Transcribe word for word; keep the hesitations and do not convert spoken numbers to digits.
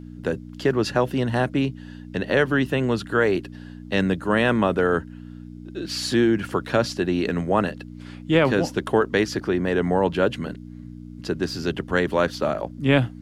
The kid was healthy and happy, and everything was great. And the grandmother sued for custody and won it. Yeah, because well, the court basically made a moral judgment. Said this is a depraved lifestyle. Yeah.